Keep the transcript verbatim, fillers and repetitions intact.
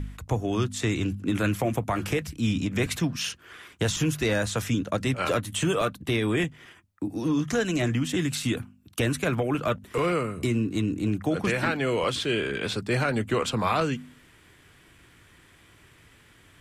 på hovedet til en, en eller anden form for banket i et væksthus. Jeg synes, det er så fint. Og det, ja. og det, tyder, og det er jo ikke... Udklædning af en livseliksir. Ganske alvorligt. Og jo, jo, jo. En, en, en god kostyme... Det har han jo også... Øh, altså, det har han jo gjort så meget i.